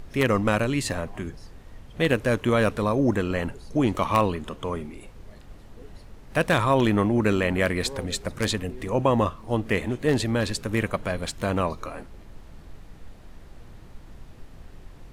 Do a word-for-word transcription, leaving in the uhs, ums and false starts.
Tiedon määrä lisääntyy. Meidän täytyy ajatella uudelleen, kuinka hallinto toimii. Tätä hallinnon uudelleenjärjestämistä presidentti Obama on tehnyt ensimmäisestä virkapäivästään alkaen.